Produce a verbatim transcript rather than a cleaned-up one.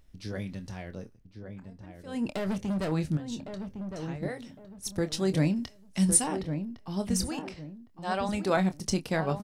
drained entirely. Drained entirely. Feeling everything that we've mentioned. Everything that tired, we've spiritually drained, and sad. Drained all this week. Not only do I have to take care of a